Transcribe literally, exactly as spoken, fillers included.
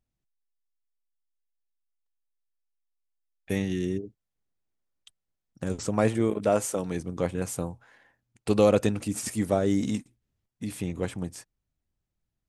Entendi. É, eu sou mais do, da ação mesmo, eu gosto de ação. Toda hora tendo que se esquivar e, e- enfim, gosto muito.